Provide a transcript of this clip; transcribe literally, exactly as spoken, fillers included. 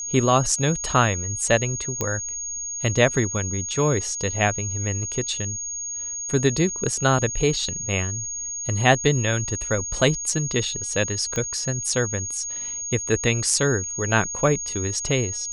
He lost no time in setting to work, and everyone rejoiced at having him in the kitchen, for the Duke was not a patient man, and had been known to throw plates and dishes at his cooks and servants if the things served were not quite to his taste.